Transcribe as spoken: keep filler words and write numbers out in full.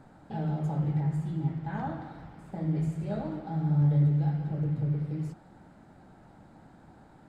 uh, fabrikasi metal, stainless steel, uh, dan juga produk-produk